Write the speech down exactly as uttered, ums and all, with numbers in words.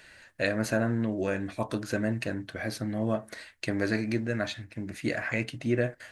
آه، مثلا. والمحقق زمان كنت بحس ان هو كان مزاجي جدا، عشان كان فيه حاجات كتيرة